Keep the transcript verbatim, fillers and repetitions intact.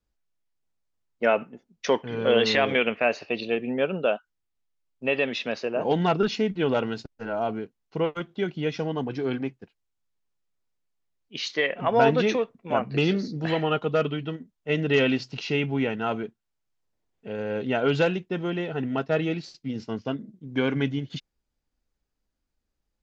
Ya çok e, şey Ee, yapmıyorum, felsefecileri bilmiyorum da. Ne demiş mesela? Onlar da şey diyorlar mesela abi. Freud diyor ki yaşamın amacı ölmektir. İşte ama o da Bence çok ya mantıksız. benim bu zamana kadar duyduğum en realistik şey bu yani abi. Ee, Ya özellikle böyle hani materyalist bir insansan görmediğin